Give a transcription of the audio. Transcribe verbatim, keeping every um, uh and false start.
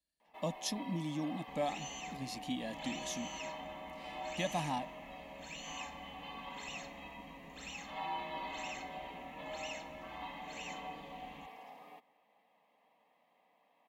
og to millioner børn risikerer at dø af sult. Derfor har